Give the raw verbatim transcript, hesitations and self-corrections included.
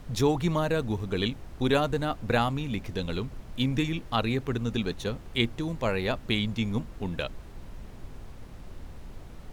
ജോഗിമാര ഗുഹകളിൽ പുരാതന ബ്രാഹ്മി ലിഖിതങ്ങളും ഇന്ത്യയിൽ അറിയപ്പെടുന്നതിൽ വച്ച് ഏറ്റവും പഴയ പെയിന്റിംഗും ഉണ്ട്.